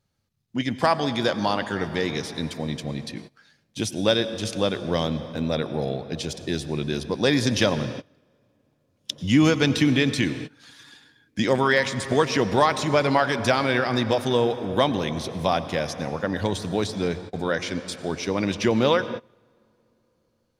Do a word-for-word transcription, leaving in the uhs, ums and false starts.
We can probably give that moniker to Vegas in twenty twenty-two. Just let it, just let it run and let it roll. It just is what it is. But ladies and gentlemen, you have been tuned into the Overreaction Sports Show, brought to you by the Market Dominator on the Buffalo Rumblings Vodcast Network. I'm your host, the voice of the Overreaction Sports Show. My name is Joe Miller.